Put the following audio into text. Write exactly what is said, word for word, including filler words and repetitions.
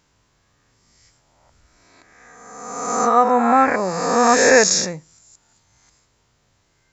слава марлон сумасшедший